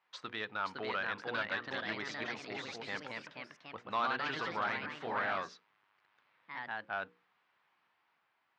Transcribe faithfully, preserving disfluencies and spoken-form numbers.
the Vietnam border and inundate the U S Special Forces camp with nine inches of rain in four hours. Add